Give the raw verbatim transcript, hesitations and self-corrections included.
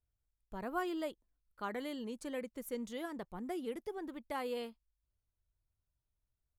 பரவாயில்லை, கடலில் நீச்சலடித்துச் சென்று அந்த பந்தை எடுத்து வந்து விட்டாயே!